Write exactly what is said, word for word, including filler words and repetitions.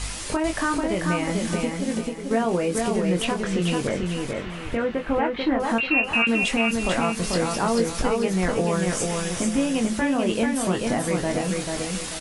Quite a competent man, man. Railways gave him the trucks he needed. There was a collection of common transport officers always putting in their oars and being infernally insolent to everybody.